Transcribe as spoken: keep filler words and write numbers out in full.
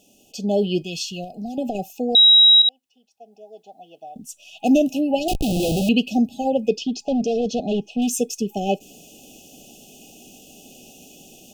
to know you this year at one of our four Teach Them Diligently events. And then throughout the year, when you become part of the Teach Them Diligently three sixty-five